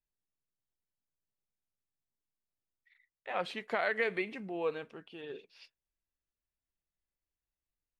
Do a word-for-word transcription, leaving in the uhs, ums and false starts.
É, eu acho que carga é bem de boa, né? Porque